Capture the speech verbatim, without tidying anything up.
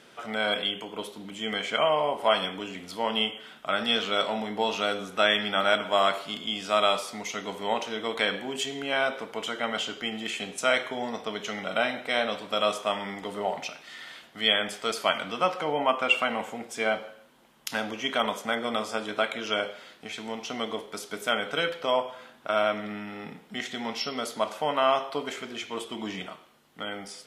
I po prostu budzimy się, o fajnie, budzik dzwoni, ale nie, że o mój Boże, zdaje mi na nerwach i, i zaraz muszę go wyłączyć. Tylko okej, okay, budzi mnie, to poczekam jeszcze pięćdziesiąt sekund, no to wyciągnę rękę, no to teraz tam go wyłączę. Więc to jest fajne. Dodatkowo ma też fajną funkcję budzika nocnego na zasadzie takiej, że jeśli włączymy go w specjalny tryb, to um, jeśli włączymy smartfona, to wyświetli się po prostu godzina. Więc